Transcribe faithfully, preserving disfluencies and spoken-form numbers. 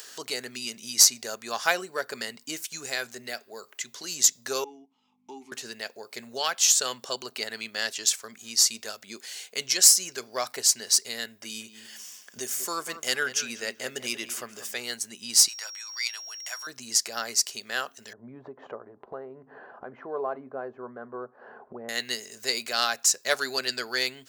Public Enemy and E C W. I highly recommend, if you have the network, to please go over to the network and watch some Public Enemy matches from E C W and just see the ruckusness and the the fervent energy that emanated from the fans in the E C W arena whenever these guys came out and their music started playing. I'm sure a lot of you guys remember when they got everyone in the ring